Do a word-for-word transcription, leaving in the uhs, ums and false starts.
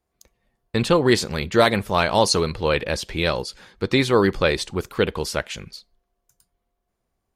Until recently, Dragonfly also employed S P Ls, but these were replaced with critical sections.